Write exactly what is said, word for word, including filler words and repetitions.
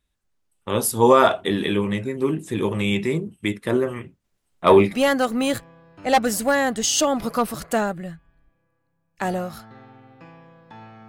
خلاص، هو ال- الاغنيتين دول، في الاغنيتين بيتكلم او Pour ال... bien dormir, elle a besoin de chambres confortables. Alors,